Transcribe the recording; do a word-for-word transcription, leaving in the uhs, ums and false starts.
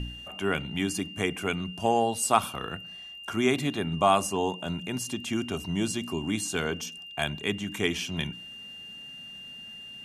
Actor and music patron Paul Sacher created in Basel an Institute of Musical Research and Education in